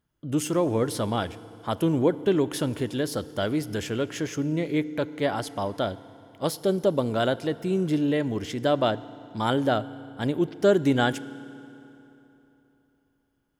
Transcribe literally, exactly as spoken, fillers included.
दुसरो व्हड समाज, हातूंत वट्ट लोकसंख्येंतले सत्तावीस दशलक्ष शून्य एक टक्के आस्पावतात, अस्तंत बंगालांतले तीन जिल्हे मुर्शिदाबाद, मालदा आनी उत्तर दिनाज